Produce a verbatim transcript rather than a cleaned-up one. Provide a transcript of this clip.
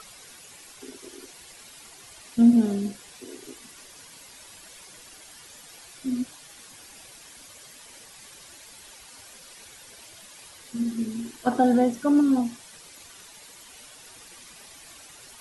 Ujú. Mm. Ujú. O tal vez como